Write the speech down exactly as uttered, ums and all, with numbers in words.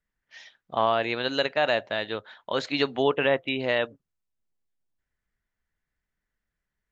और ये मतलब लड़का रहता है जो, और उसकी जो बोट रहती है।